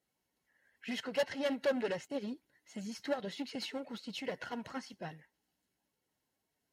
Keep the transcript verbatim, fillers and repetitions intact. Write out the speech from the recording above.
Jusqu'au quatrième tome de la série, ces histoires de succession constituent la trame principale.